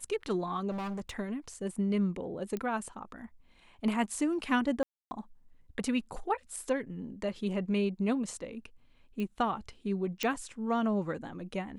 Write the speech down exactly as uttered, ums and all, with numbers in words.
skipped along among the turnips as nimble as a grasshopper, and had soon counted them all. But to be quite certain that he had made no mistake, he thought he would just run over them again.